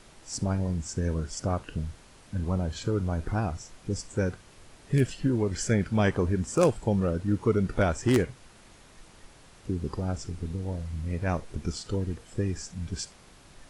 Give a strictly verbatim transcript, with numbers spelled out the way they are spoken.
The smiling sailor stopped me, and when I showed my pass, just said, "If you were Saint Michael himself, comrade, you couldn't pass here." Through the glass of the door I made out the distorted face and just